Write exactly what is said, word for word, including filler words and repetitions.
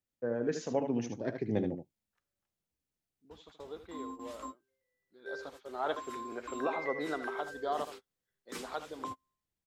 آه لسه برضو مش متاكد منه. بص يا صديقي، هو للاسف انا عارف ان في اللحظه دي لما حد بيعرف ان حد